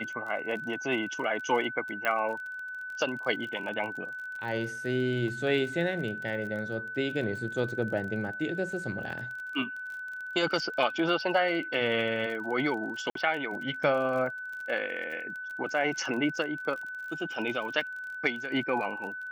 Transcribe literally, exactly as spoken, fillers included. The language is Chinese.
出来，也也自己出来做一个比较正规一点的这样子。I see， 所以现在你刚才你讲说，第一个你是做这个 branding 嘛，第二个是什么啦？嗯，第二个是呃，就是现在呃，我有手下有一个呃，我在成立这一个，不是成立着，我在推这一个网红